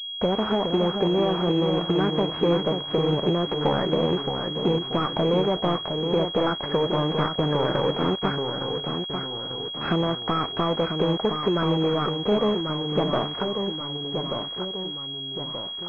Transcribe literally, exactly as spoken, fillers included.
Perhe muutti myöhemmin Massachusettsin Medfordiin, missä Elizabeth vietti lapsuutensa ja nuoruutensa. Hänestä käytettiin kutsumanimiä Terry ja Beth.